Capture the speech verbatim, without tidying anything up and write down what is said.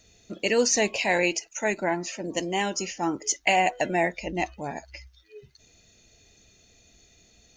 It also carried programs from the now-defunct Air America network.